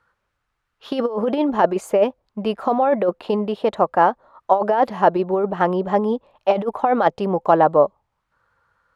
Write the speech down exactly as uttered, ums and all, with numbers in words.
সি বহুদিন ভাবিছে দিখমৰ দক্ষিণ দিশে থকা অগাধ হাবিবোৰ ভাঙি ভাঙি এডোখৰ মাটি মোকলাব